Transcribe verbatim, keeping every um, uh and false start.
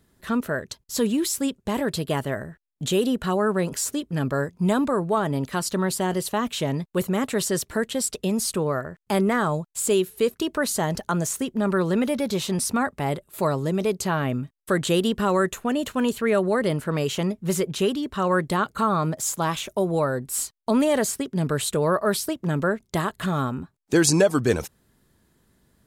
comfort, so you sleep better together. J D Power ranks Sleep Number number one in customer satisfaction with mattresses purchased in-store. And now, save fifty percent on the Sleep Number Limited Edition Smart Bed for a limited time. For J D Power twenty twenty-three award information, visit j d power dot com slash awards. Only at a Sleep Number store or sleep number dot com. There's never been a